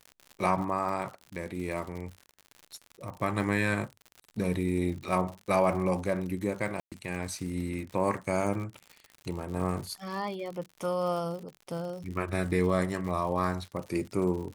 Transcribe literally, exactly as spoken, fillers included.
lama, dari yang apa namanya, dari law- lawan Logan juga kan adiknya si Thor kan, gimana Ah, iya betul, betul. gimana dewanya melawan seperti itu.